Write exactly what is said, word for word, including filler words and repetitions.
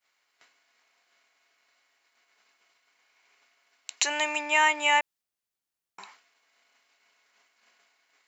Ты на меня не обиделся?